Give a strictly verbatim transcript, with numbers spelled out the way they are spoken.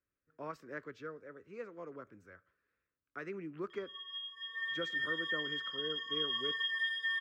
Austin Eckler, Gerald Everett. He has a lot of weapons there. I think when you look at Justin Herbert, though, in his career there with